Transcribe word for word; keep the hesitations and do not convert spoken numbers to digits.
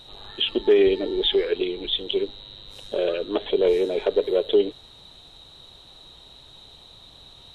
isku dayay inuu iga soo celiyo inaysan jirin ma filayo inay hadda dhibaatooyin